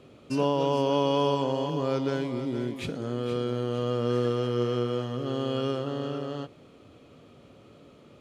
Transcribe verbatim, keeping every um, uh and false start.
الله عليك